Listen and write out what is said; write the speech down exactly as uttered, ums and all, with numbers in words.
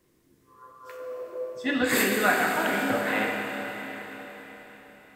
She looking at you like, I thought you were okay.